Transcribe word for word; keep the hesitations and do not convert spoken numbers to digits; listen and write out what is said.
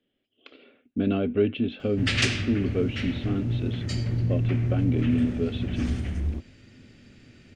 Menai Bridge is home to the School of Ocean Sciences, part of Bangor University.